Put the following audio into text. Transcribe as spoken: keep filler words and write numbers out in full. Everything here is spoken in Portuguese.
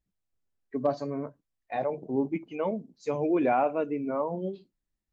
que o Barcelona era um clube que não se orgulhava de não